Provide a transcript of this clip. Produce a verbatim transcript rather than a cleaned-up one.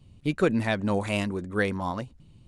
He couldn't have no hand with Grey Molly.